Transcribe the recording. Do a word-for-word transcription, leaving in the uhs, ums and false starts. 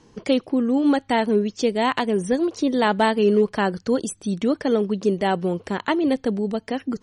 kai kulu mataran wicega a zarmkin labarai no karto studio kalangu ginda bonka Aminata Abubakar